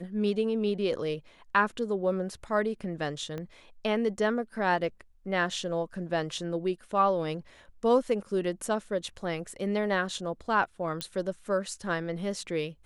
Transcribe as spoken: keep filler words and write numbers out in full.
meeting immediately after the Women's Party convention and the Democratic National Convention the week following both included suffrage planks in their national platforms for the first time in history.